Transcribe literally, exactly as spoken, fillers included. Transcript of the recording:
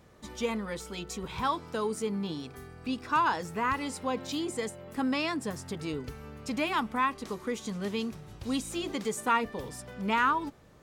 generously to help those in need, because that is what Jesus commands us to do. Today on Practical Christian Living, we see the disciples now